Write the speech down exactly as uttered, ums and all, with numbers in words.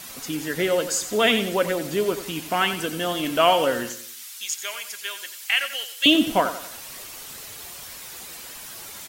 It's easier. He'll explain what he'll do if he finds a million dollars. He's going to build an edible theme park.